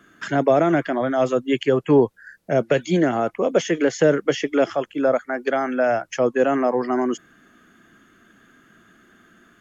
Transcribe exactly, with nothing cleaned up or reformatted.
خنەبارانەکەن ڕێن ئازادیەکی ئەوتۆ بەدینە هاتووە بەشێک لەسەر بەشێک لە خەڵکی لە ڕەخنەگران لە چاودێران لە ڕۆژنامە